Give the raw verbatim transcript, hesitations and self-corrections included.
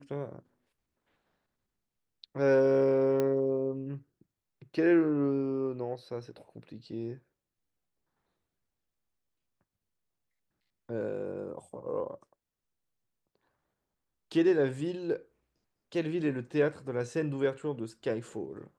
Putain. Euh, Quel est le... Non, ça, c'est trop compliqué. Euh, oh là là. Quelle est la ville... Quelle ville est le théâtre de la scène d'ouverture de Skyfall?